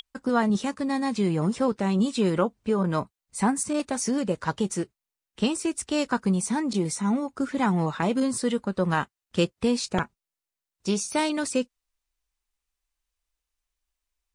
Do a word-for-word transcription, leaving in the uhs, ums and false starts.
択はにひゃくななじゅうよんひょう対にじゅうろくひょうの賛成多数で可決。建設計画にさんじゅうさんおくフランを配分することが決定した。実際の設